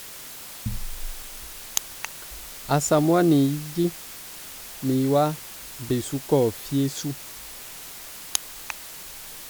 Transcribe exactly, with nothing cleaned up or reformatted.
Asamoah Niyiji Miwa Besuko Fiesu